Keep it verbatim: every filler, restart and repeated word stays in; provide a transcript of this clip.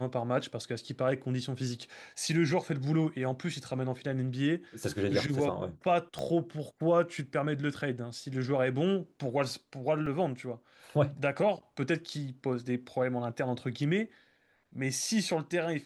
par match, parce qu'à ce qui paraît, conditions physiques. Si le joueur fait le boulot et en plus il te ramène en finale N B A, c'est ce que j'allais dire, je c'est vois ça, ouais. pas trop pourquoi tu te permets de le trade. hein. Si le joueur est bon, pourquoi, pourquoi le vendre, tu vois? Ouais. D'accord, peut-être qu'il pose des problèmes en interne, entre guillemets, mais si sur le terrain il